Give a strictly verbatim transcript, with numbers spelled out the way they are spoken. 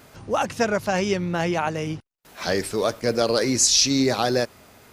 وأكثر رفاهية مما هي عليه، حيث أكد الرئيس شي على